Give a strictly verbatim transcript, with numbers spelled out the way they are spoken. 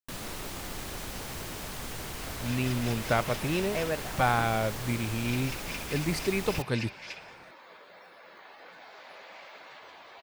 ni montar patines para dirigir el distrito, porque el distrito